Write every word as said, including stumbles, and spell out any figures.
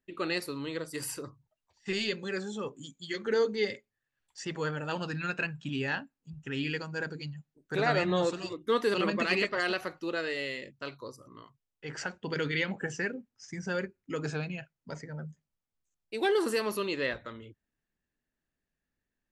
Y con eso, es muy gracioso. Sí, es muy gracioso. Y, y yo creo que, sí, pues es verdad, uno tenía una tranquilidad increíble cuando era pequeño. Pero Claro, también no no, solo, tú, tú no te solamente preocuparás que quería pagar la crecer, factura de tal cosa, ¿no? exacto, pero queríamos crecer sin saber lo que se venía, básicamente. Igual nos hacíamos una idea también.